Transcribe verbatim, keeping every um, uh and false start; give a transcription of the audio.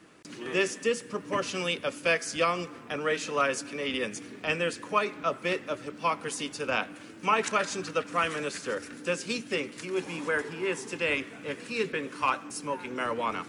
This disproportionately affects young and racialized Canadians, and there's quite a bit of hypocrisy to that. My question to the Prime Minister, does he think he would be where he is today if he had been caught smoking marijuana?